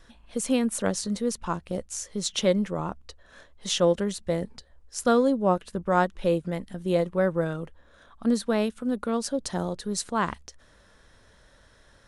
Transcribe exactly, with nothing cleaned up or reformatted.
his hands thrust into his pockets, his chin dropped, his shoulders bent, slowly walked the broad pavement of the Edgware Road on his way from the girls' hotel to his flat.